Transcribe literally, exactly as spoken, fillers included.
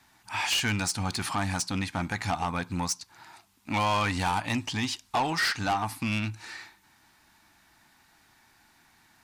Schön, dass du heute frei hast und nicht beim Bäcker arbeiten musst. Oh ja, endlich ausschlafen.